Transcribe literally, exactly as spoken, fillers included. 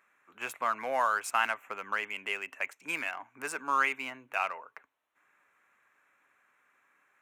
just learn more or sign up for the Moravian Daily Text email, visit moravian dot org.